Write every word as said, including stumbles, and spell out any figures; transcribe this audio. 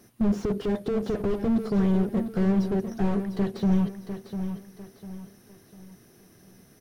When subjected to open flame, it burns without detonating.